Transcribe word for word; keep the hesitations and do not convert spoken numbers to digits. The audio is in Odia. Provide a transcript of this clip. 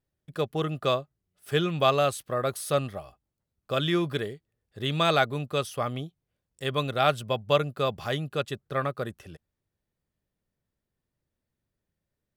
କପୁରଙ୍କ ଫିଲ୍ମୱାଲାସ୍ ପ୍ରଡକ୍ସନ୍‌ର 'କଲିୟୁଗ୍'ରେ ରୀମା ଲାଗୂଙ୍କ ସ୍ୱାମୀ ଏବଂ ରାଜ୍ ବବ୍ବର୍‌ଙ୍କ ଭାଇଙ୍କ ଚିତ୍ରଣ କରିଥିଲେ ।